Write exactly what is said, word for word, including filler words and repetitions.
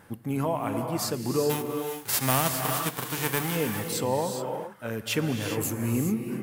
smutného a lidi se budou smát prostě, protože ve mně je něco, čemu nerozumím,